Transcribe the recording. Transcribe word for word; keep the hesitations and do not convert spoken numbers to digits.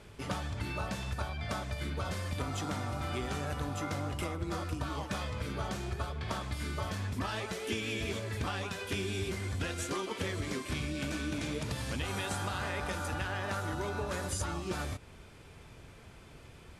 Don't you wanna, yeah, don't you wanna karaoke? Mikey, Mikey, let's robo karaoke. My name is Mike and tonight I'm your robo M C.